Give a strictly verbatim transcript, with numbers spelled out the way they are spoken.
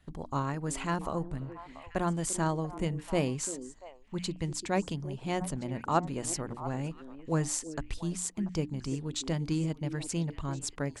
The eye was half open, but on the sallow, thin face, which had been strikingly handsome in an obvious sort of way, was a peace and dignity which Dundee had never seen upon Sprague's